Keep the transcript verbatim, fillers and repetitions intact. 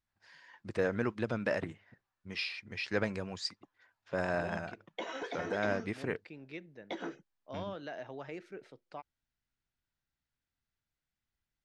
بتعمله بلبن بقري، مش مش لبن جاموسي. ف ممكن. فده بيفرق. ممكن جدا. مم. اه لا، هو هيفرق في الطعم.